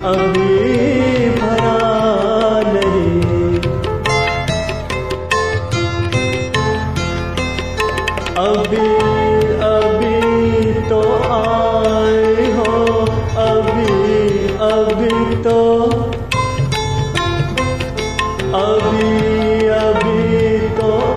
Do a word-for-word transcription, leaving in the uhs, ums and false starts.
अभी भरा नहीं, अभी अभी तो आए हो, अभी अभी तो, अभी अभी तो